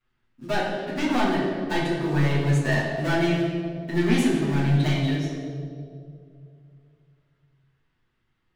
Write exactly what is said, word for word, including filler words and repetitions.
But the big one that I took away was that running, and the reason for running changes.